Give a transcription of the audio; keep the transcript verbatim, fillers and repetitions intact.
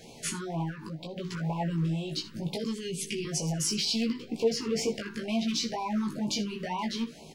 lá com todo o trabalho ambiente, com todas as crianças assistidas, e foi solicitado também a gente dar uma continuidade